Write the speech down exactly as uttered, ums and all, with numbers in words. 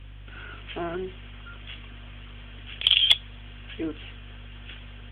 and shoot.